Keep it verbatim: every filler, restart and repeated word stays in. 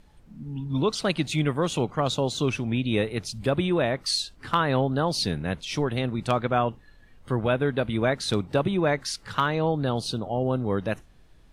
looks like it's universal across all social media. It's W X Kyle Nelson. That's shorthand we talk about for weather, W X. So W X Kyle Nelson, all one word. That's